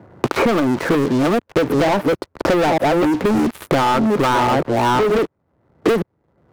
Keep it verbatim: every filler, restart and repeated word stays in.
killing tree. It's left to let L E P dogs lie down.